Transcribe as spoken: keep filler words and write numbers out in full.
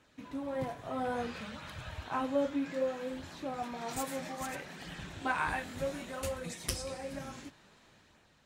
Doing, um, I will be doing some uh, hoverboard, but I really don't want to chill right now.